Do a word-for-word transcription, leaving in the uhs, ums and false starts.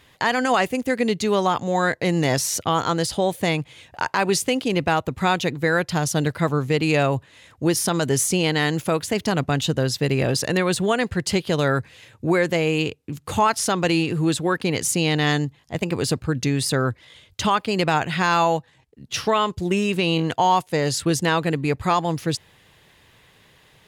I don't know. I think they're going to do a lot more in this, on, on this whole thing. I, I was thinking about the Project Veritas undercover video with some of the C N N folks. They've done a bunch of those videos. And there was one in particular where they caught somebody who was working at C N N, I think it was a producer, talking about how Trump leaving office was now going to be a problem for